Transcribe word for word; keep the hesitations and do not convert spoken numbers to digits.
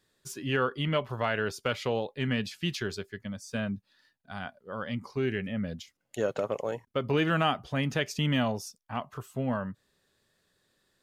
your email provider special image features if you're going to send uh, or include an image. Yeah, definitely. But believe it or not, plain text emails outperform